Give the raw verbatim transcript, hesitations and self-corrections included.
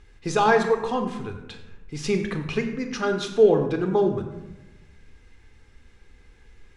His eyes were confident. He seemed completely transformed in a moment.